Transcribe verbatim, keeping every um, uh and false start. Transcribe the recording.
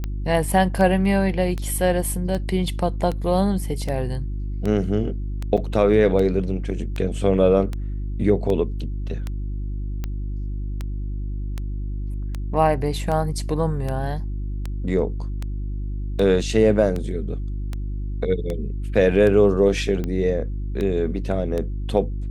Yani sen Caramio ile ikisi arasında pirinç patlaklı olanı mı seçerdin? Hı hı. Octavia'ya bayılırdım çocukken. Sonradan yok olup gitti. Vay be, şu an hiç bulunmuyor ha. Yok. Ee, şeye benziyordu. Ee, Ferrero Rocher diye e, bir tane top